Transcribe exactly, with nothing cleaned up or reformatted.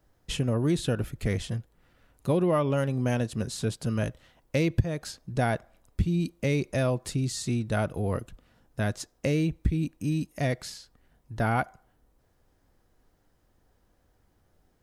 or recertification, go to our learning management system at apex dot paltc dot org. That's A P E X dot